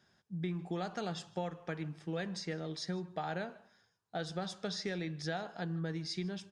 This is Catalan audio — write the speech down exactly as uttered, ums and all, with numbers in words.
Vinculat a l'esport per influència del seu pare, es va especialitzar en medicina esportiva.